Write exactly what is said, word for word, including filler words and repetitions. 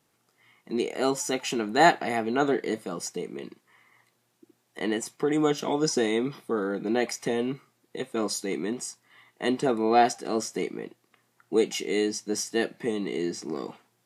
In the else section of that, I have another if-else statement. And it's pretty much all the same for the next ten if-else statements until the last else statement, which is the step pin is low.